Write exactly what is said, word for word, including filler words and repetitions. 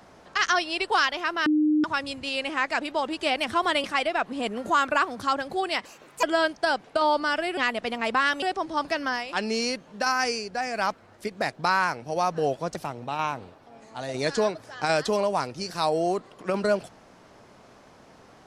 อ่ะเอาอย่างนี้ดีกว่านะคะมาความยินดีนะคะกับพี่โบพี่เกดเนี่ยเข้ามาในใครได้แบบเห็นความรักของเขาทั้งคู่เนี่ยเจริญเติบโตมาเรื่อยๆเนี่ยเป็นยังไงบ้างมีด้วยพร้อมๆกันไหมอันนี้ได้ได้รับฟีดแบ็กบ้างเพราะว่าโบก็จะฟังบ้างอะไรอย่างเงี้ยช่วงเอ่อช่วงระหว่างที่เขาเริ่มเริ่ม